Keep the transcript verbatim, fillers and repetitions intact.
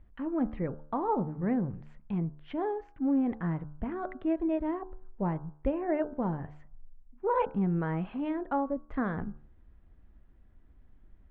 I went through all the rooms, and just when I'd about given it up, why, there it was, right in my hand all the time.